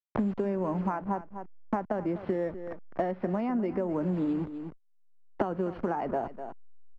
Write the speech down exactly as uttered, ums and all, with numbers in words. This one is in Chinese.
印度文化它它它到底是呃什么样的一个文明造就出来的？